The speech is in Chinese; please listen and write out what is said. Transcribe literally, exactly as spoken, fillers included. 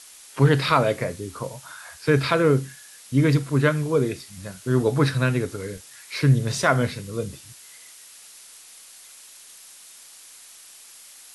不是他来改这口，所以他就一个就不沾锅的一个形象，就是我不承担这个责任，是你们下面审的问题。